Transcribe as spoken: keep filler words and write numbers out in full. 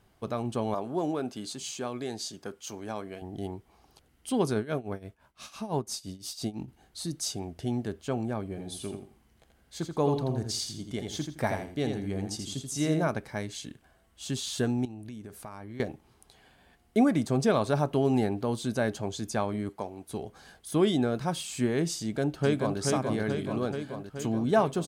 活当中啊，问问题是需要练习的主要原因。作者认为，好奇心是倾听的重要元素，是沟通的起点，是改变的缘起，是接纳的开始，是生命力的发轫。因为李崇建老师他多年都是在从事教育工作，所以呢，他学习跟推广的萨提尔理论，主要就